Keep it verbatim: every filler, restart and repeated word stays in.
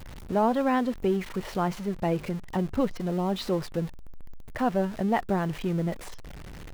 Lard a round of beef with slices of bacon and put in a large saucepan. Cover and let brown a few minutes.